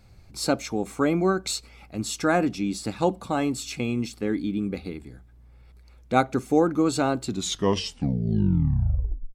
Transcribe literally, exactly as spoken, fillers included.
conceptual frameworks, and strategies to help clients change their eating behavior. Doctor Ford goes on to discuss the